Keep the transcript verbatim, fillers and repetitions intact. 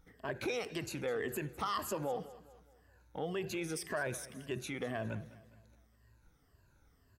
I can't get you there. It's impossible. Only Jesus Christ can get you to heaven.